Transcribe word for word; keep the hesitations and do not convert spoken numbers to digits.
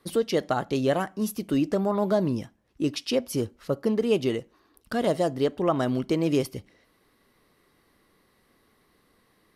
În societate era instituită monogamia, excepție făcând regele, care avea dreptul la mai multe neveste.